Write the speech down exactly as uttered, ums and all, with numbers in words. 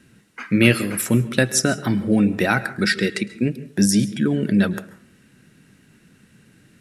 Mehrere Fundplätze am Hohen Berg bestätigten Besiedlung in der